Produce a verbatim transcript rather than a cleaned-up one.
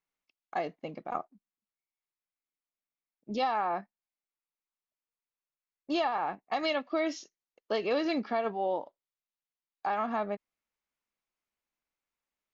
I think about. Yeah. Yeah. I mean, of course, like it was incredible. I don't have